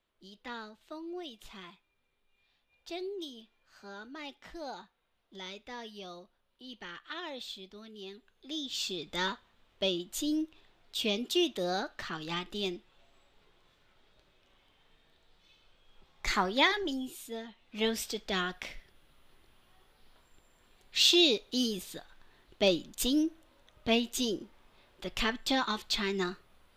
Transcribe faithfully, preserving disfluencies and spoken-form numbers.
一道风味菜。珍妮和麦克来到有一百二十多年历史的北京全聚德烤鸭店。烤鸭 means roast duck， 是 is 北京，北京 the capital of China。